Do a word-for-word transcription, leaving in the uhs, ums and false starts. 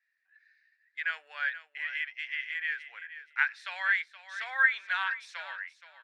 You know what? It, it, it, it is what it is. I, sorry, sorry, not sorry.